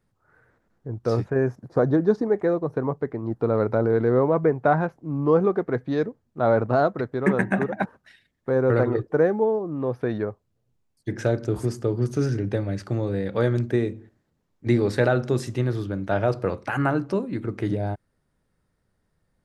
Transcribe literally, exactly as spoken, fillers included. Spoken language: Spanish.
Sí. Entonces, o sea, yo, yo sí me quedo con ser más pequeñito, la verdad. Le, le veo más ventajas. No es lo que prefiero, la verdad, prefiero la altura, pero Pero tan lo- extremo, no sé yo. exacto, justo, justo ese es el tema. Es como de, obviamente, digo, ser alto sí tiene sus ventajas, pero tan alto, yo creo que ya